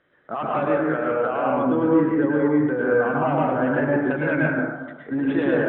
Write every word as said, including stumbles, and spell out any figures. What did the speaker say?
عن طريق تعاون دولي ذوي الاعمار والعنايه السلامه اللي